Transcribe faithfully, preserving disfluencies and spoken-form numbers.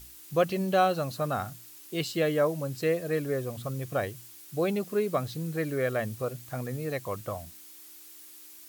बठिन्डा जंक्शना एसियायाव मोनसे रेलवे जंक्शननिफ्राय बयनिख्रुइ बांसिन रेलवे लाइनफोर थांनायनि रेकर्ड दं।